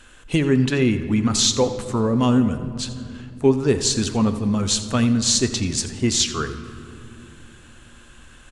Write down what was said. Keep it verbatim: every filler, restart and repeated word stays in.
Here indeed we must stop for a moment, for this is one of the most famous cities of history.